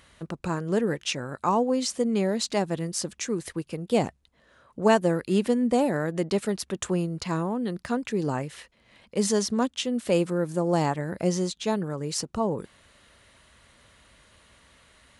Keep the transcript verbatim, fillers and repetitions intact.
upon literature always the nearest evidence of truth we can get, whether even there the difference between town and country life is as much in favor of the latter as is generally supposed.